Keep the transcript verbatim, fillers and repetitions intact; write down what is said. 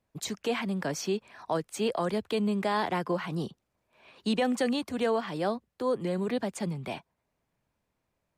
죽게 하는 것이 어찌 어렵겠는가 라고 하니 이병정이 두려워하여 또 뇌물을 바쳤는데